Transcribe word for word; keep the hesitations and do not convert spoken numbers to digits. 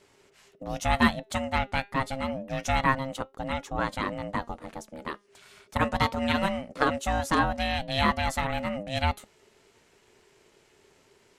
무죄가 입증될 때까지는 유죄라는 접근을 좋아하지 않는다고 밝혔습니다. 트럼프 대통령은 다음 주 사우디 리야드에서 열리는 미래